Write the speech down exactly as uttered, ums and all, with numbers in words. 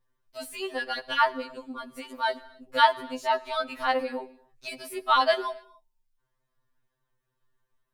ਤੁਸੀਂ ਲਗਾਤਾਰ ਮੈਨੂੰ ਮੰਜ਼ਿਲ ਵੱਲ ਗਲਤ ਦਿਸ਼ਾ ਕਿਉਂ ਦਿਖਾ ਰਹੇ ਹੋ? ਕੀ ਤੁਸੀਂ ਪਾਗਲ ਹੋ?